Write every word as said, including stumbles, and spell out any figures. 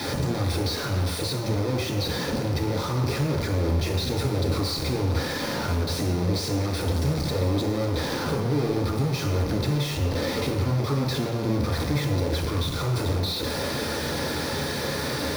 The Nazis have for some generations maintained a high character in Winchester for medical skill, and the missing Alfred of that day was a man of real and provincial reputation. He won great London practitioners' express confidence.